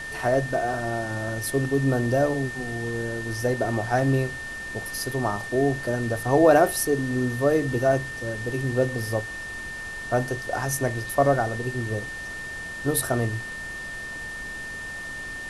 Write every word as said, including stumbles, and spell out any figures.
حياة بقى سول جودمان ده و- وازاي بقى محامي، وقصته مع اخوه والكلام ده. فهو نفس الفايب بتاعت بريكنج باد بالظبط. فانت تبقى حاسس انك بتتفرج على بريكنج باد، نسخة منه.